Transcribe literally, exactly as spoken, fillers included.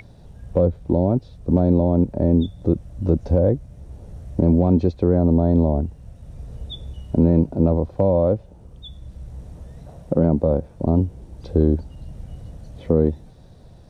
both lines, the main line and the, the tag, and one just around the main line, and then another five around both. One, two, three,